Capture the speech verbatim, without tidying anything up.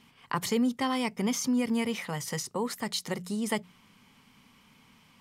a přemítala, jak nesmírně rychle se spousta čtvrtí za